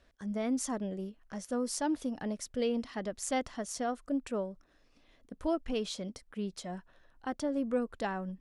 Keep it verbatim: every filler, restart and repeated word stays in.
And then suddenly, as though something unexplained had upset her self-control, the poor patient creature utterly broke down